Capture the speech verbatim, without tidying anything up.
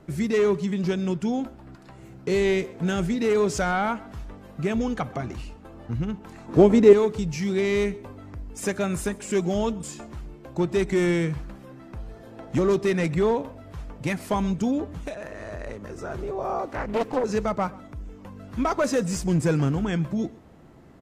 vidéo qui vient joindre nous tout et dans vidéo ça gen moun k'ap parler. Mhm. Une vidéo qui durait cinquante-cinq secondes côté que yo lote nèg yo gen femme tout hey, mes amis wow ka cause papa. M'pa quoi c'est dix moun seulement non même pour